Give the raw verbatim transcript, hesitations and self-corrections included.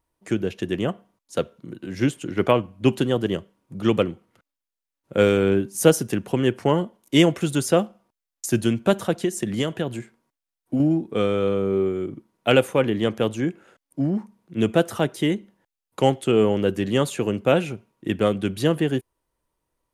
que d'acheter des liens. Ça, juste, je parle d'obtenir des liens, globalement. Euh, ça, c'était le premier point. Et en plus de ça, c'est de ne pas traquer ces liens perdus. Ou euh, à la fois les liens perdus, ou ne pas traquer quand euh, on a des liens sur une page, et ben de bien vérifier